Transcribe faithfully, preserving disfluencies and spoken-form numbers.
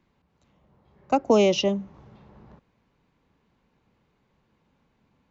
какое же